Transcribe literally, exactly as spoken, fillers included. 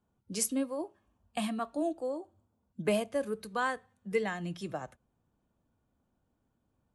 جس میں وہ احمقوں کو بہتر رتبہ دلانے کی بات.